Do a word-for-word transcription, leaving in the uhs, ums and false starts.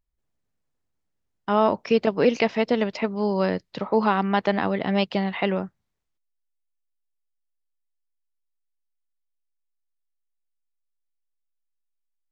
اه اوكي. طب وايه الكافيهات اللي بتحبوا تروحوها عامة او الاماكن الحلوة؟